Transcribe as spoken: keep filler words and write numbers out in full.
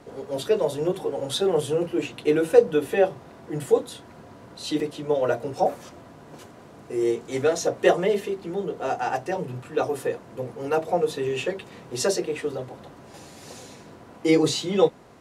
on serait dans une autre, on serait dans une autre logique. Et le fait de faire une faute, si effectivement on la comprend, et, et ben ça permet effectivement de, à, à terme de ne plus la refaire. Donc on apprend de ces échecs, et ça c'est quelque chose d'important. Et aussi